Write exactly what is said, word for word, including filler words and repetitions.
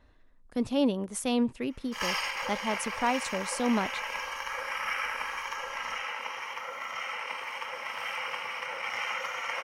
containing the same three people that had surprised her so much.